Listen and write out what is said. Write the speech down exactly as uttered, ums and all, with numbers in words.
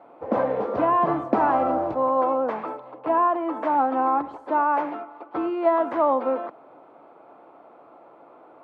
God is fighting for us. God is on our side. He has overcome.